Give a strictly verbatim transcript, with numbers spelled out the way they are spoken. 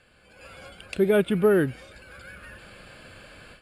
Pick out your bird.